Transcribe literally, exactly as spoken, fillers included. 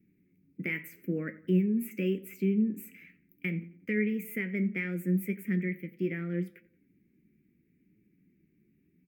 That's for in-state students, and thirty-seven thousand six hundred fifty dollars